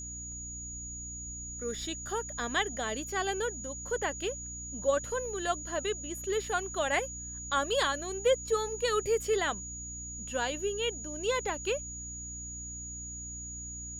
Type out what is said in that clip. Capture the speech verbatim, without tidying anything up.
প্রশিক্ষক আমার গাড়ি চালানোর দক্ষতাকে গঠনমূলকভাবে বিশ্লেষণ করায় আমি আনন্দে চমকে উঠেছিলাম। ড্রাইভিংয়ের দুনিয়াটাকে